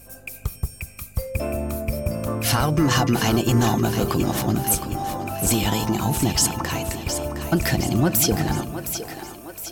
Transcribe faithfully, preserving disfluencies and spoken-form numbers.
Farben haben eine enorme Wirkung auf uns. Sie erregen Aufmerksamkeit und können Emotionen.